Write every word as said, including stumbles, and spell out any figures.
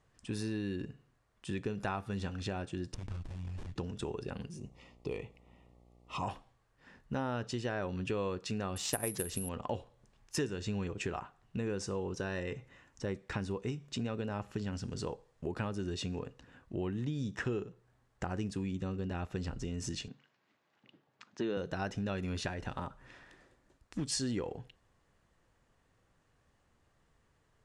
就是就是跟大家分享一下，就是 TikTok 的动作这样子。对，好，那接下来我们就进到下一则新闻了。哦，这则新闻有趣啦。那个时候我在在看说，哎，今天要跟大家分享什么时候，我看到这则新闻，我立刻打定主意一定要跟大家分享这件事情。这个大家听到一定会吓一跳啊！不吃油，